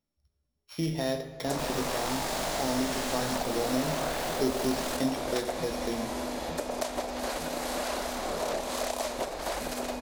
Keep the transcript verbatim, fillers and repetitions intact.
He had come to the camp only to find a woman who could interpret his dream.